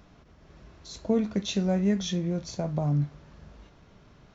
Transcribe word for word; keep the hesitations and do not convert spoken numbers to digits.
сколько человек живет сабан